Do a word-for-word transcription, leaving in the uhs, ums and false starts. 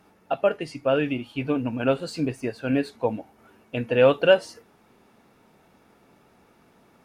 Ha participado y dirigido numerosas investigaciones como, entre otras,